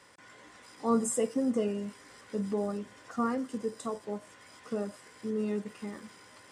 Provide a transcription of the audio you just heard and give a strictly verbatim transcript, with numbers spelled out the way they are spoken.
On the second day, the boy climbed to the top of cliff near the camp.